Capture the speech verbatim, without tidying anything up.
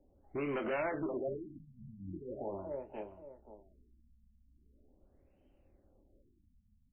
Myn bagage is